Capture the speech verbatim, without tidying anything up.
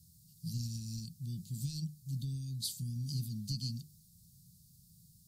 that will prevent the dogs from even digging